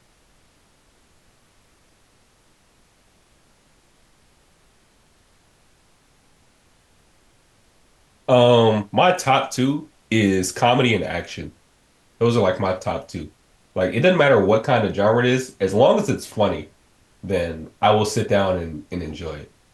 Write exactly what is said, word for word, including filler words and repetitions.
Um, my top two is comedy and action. Those are like my top two. Like it doesn't matter what kind of genre it is, as long as it's funny, then I will sit down and, and enjoy it.